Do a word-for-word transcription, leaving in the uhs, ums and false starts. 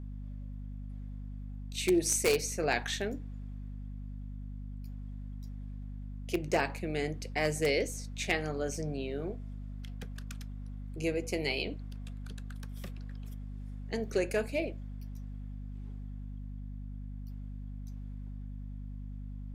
choose Save Selection, keep document as is, channel as a new, give it a name, and click OK.